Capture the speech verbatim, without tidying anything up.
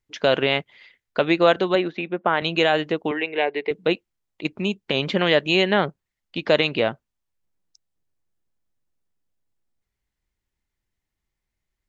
कर रहे हैं। कभी कभार तो भाई उसी पे पानी गिरा देते, कोल्ड ड्रिंक गिरा देते भाई। इतनी टेंशन हो जाती है ना कि करें क्या।